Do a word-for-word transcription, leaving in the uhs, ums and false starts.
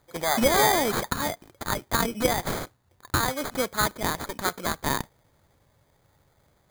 Yes, yes, I, I, I, yes. I listened to a podcast that talked about that.